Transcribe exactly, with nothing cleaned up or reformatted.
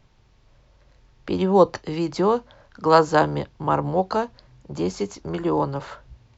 перевод видео глазами мармока десять миллионов